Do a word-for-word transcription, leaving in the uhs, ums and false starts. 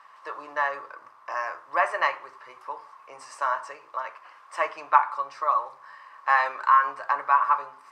that we know uh, resonate with people in society, like taking back control, um, and, and about having